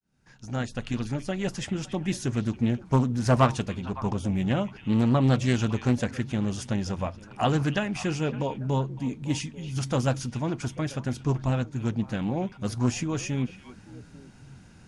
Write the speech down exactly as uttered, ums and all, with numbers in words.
znaleźć takie rozwiązanie. Jesteśmy zresztą bliscy według mnie zawarcia takiego porozumienia. Mam nadzieję, że do końca kwietnia ono zostanie zawarte. Ale wydaje mi się, że bo, bo jeśli został zaakceptowany przez Państwa ten spór parę tygodni temu, zgłosiło się